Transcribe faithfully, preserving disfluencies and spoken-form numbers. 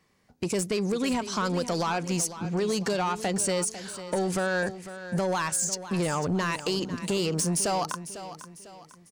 because they really have hung with a lot of these really good offenses over the last, you know, not eight games. And so